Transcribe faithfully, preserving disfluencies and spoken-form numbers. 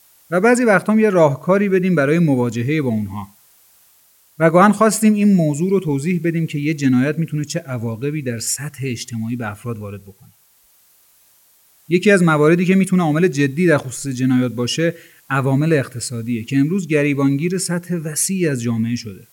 و بعضی وقتا هم یه راهکاری بدیم برای مواجهه با اونها. و گاهن خواستیم این موضوع رو توضیح بدیم که یه جنایت میتونه چه عواقبی در سطح اجتماعی به افراد وارد بکنه. یکی از مواردی که میتونه عامل جدی در خصوص جنایات باشه، عوامل اقتصادیه که امروز گریبانگیر سطح وسیعی از جامعه شده.